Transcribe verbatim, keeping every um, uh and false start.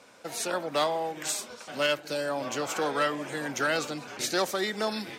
I have several dogs left there on Jill Store Road here in Dresden. Still feeding them.